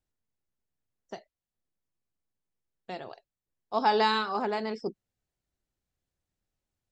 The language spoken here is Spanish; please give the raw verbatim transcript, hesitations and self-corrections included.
Sí, pero bueno, ojalá, ojalá en el futuro.